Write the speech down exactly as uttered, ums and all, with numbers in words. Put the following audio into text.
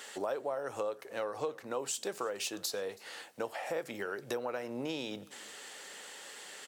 light wire hook, or hook no stiffer, I should say, no heavier than what I need